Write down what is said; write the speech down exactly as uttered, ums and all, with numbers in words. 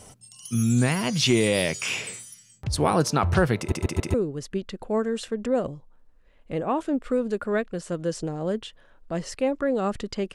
Magic. So while it's not perfect, it, it, it, it was beat to quarters for drill, and often proved the correctness of this knowledge by scampering off to take